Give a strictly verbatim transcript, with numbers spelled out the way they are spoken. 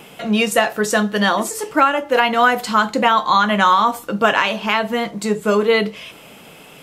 and use that for something else. This is a product that I know I've talked about on and off, but I haven't devoted